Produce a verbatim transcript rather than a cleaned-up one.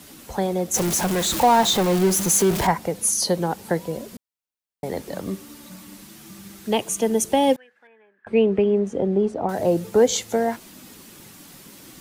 planted some summer squash, and we used the seed packets to not forget planted them. Next in this bed, we planted green beans, and these are a bush variety.